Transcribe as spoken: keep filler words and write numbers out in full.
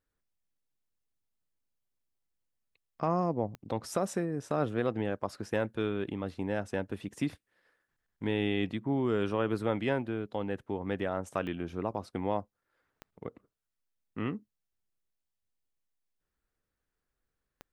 Ah bon, donc ça, c'est ça, je vais l'admirer parce que c'est un peu imaginaire, c'est un peu fictif. Mais du coup, euh, j'aurais besoin bien de ton aide pour m'aider à installer le jeu là parce que moi, ouais. Hmm.